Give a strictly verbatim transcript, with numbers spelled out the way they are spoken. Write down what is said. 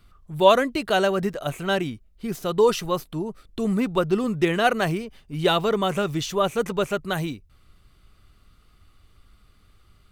Warranty कालावधीत असणारी ही सदोष वस्तू तुम्ही बदलून देणार नाही यावर माझा विश्वासच बसत नाही.